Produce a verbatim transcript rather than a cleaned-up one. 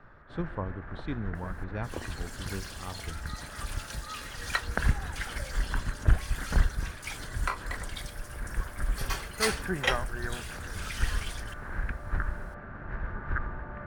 So far, the preceding remark is applicable to this object. Those trees aren't real.